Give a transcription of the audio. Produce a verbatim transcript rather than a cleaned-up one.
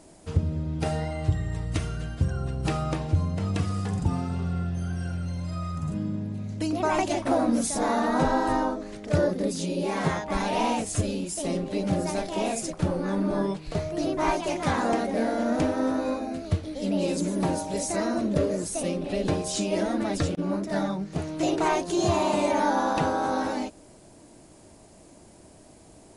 Pai que é como o sol, todo dia aparece, sempre nos aquece com amor. Tem pai que é caladão, e mesmo nos pressando, sempre ele te ama de montão. Tem pai que é herói.